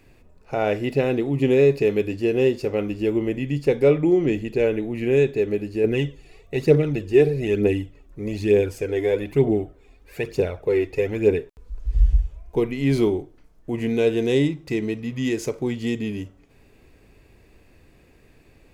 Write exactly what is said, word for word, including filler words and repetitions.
ha hitande ujune temedde jeenayyi capanɗe jeegom e ɗiɗi caggal ɗum e hitande ujune temedde jeenayyi e capanɗe jeetati e nayyi Niger Sénégal e Togo fecca koye temedere. Code I S O ujunnaje nayyi temedde ɗiɗi e sappo e jeeɗiɗi